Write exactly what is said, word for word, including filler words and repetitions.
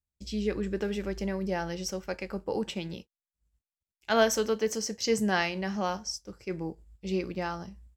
cítí, že už by to v životě neudělali, že jsou fakt jako poučení. Ale jsou to ty, co si přiznají nahlas tu chybu, že ji udělali.